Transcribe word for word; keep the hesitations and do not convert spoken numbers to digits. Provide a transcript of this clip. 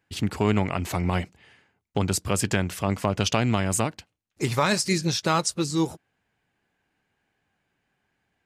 Krönung Anfang Mai. Bundespräsident Frank-Walter Steinmeier sagt: Ich weiß diesen Staatsbesuch